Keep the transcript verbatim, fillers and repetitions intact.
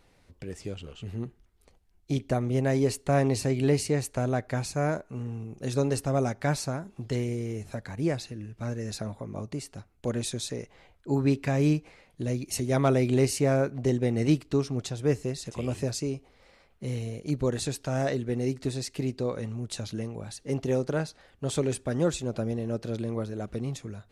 Preciosos. Uh-huh. Y también ahí está, en esa iglesia está la casa, es donde estaba la casa de Zacarías, el padre de San Juan Bautista. Por eso se ubica ahí, la, se llama la iglesia del Benedictus muchas veces, se sí. conoce así, eh, y por eso está el Benedictus escrito en muchas lenguas, entre otras, no solo español, sino también en otras lenguas de la península.